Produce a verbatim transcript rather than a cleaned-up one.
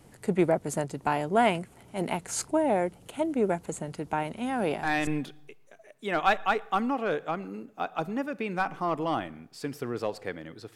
could be represented by a length, and x squared can be represented by an area. And you know, I, I, I'm not a, I'm, I've never been that hard line since the results came in. It was a